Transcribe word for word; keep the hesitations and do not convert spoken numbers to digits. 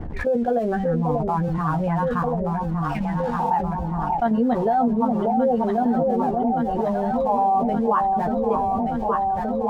ขึ้นก็เลยมาหาหมอตอนเช้าเนี่ยแหละค่ะตอนเช้าเนี่ยนะคะแบบตอนนี้เหมือนเริ่มพอมันเริ่มมันเริ่มเหมือนจะแบบตอนนี้ลงคอเป็นหวัดแบบเป็นหวัดแบบ